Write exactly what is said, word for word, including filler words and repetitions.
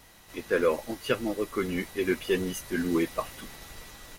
est alors entièrement reconnu et le pianiste loué partout.